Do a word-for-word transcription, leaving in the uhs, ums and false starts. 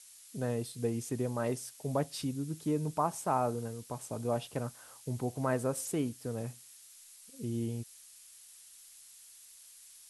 né? Isso daí seria mais combatido do que no passado, né? No passado eu acho que era um pouco mais aceito, né? E